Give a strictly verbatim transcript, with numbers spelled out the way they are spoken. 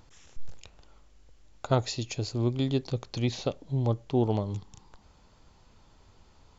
как сейчас выглядит актриса ума турман